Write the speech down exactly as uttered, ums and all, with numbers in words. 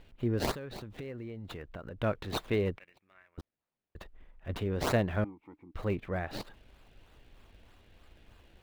He was so severely injured that the doctors feared that his mind was dead, and he was sent home for complete rest.